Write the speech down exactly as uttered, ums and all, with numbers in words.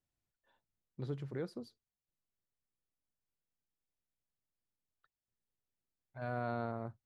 Los Ocho Furiosos. Ah,